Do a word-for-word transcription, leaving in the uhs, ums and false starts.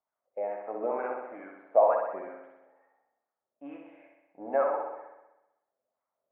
and it's aluminum tubes, solid tubes. Each note